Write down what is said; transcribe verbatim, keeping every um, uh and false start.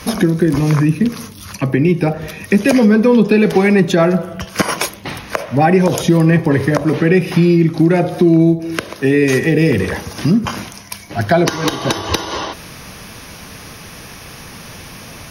Creo que no les dije, apenita. Este es el momento donde ustedes le pueden echar varias opciones, por ejemplo, perejil, curatú, eh, heredera. ¿Mm? Acá le pueden echar.